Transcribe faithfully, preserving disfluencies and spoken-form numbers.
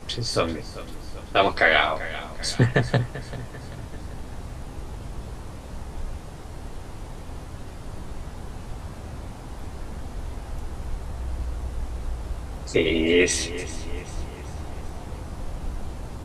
Son, estamos cagados. Sí, sí, sí.